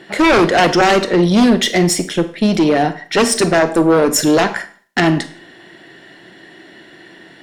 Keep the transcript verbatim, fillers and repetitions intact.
Could, I'd write a huge encyclopedia just about the words luck and